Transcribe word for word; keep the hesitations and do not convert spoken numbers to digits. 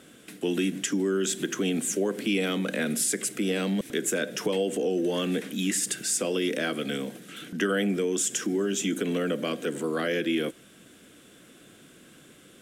We'll lead tours between four p.m. and six p.m. It's at twelve oh one East Sully Avenue. During those tours, you can learn about the variety of